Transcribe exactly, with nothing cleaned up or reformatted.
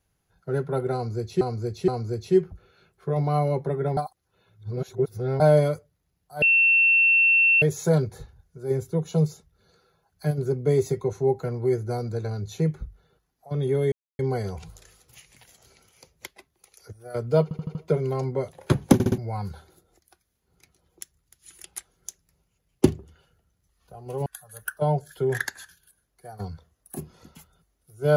reprogram the chip, the chip, the chip from our program. I, I sent the instructions and the basic of working with Dandelion chip on your email. The adapter number one. Tamron adapter to Canon.